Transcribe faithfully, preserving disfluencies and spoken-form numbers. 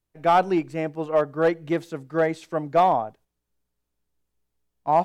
godly examples are great gifts of grace from God.